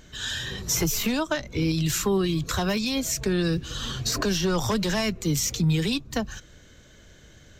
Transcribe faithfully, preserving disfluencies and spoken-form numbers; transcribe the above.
C'est sûr, et il faut y travailler. Ce que, ce que je regrette et ce qui m'irrite,